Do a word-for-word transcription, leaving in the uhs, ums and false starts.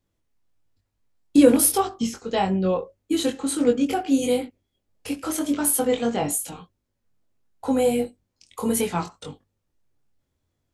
Io non sto discutendo, io cerco solo di capire che cosa ti passa per la testa, come, come sei fatto.